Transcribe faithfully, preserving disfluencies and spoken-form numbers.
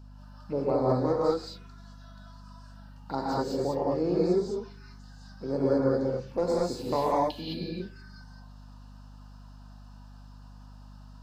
Mobile access one means, and then we're going to press the star key